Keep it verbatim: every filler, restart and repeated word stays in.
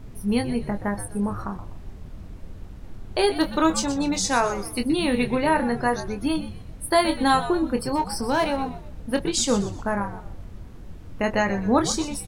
сменный татарский махан. Это, впрочем, не мешало Евстигнею регулярно каждый день ставить на огонь котелок с варевом, запрещенным Кораном. Татары морщились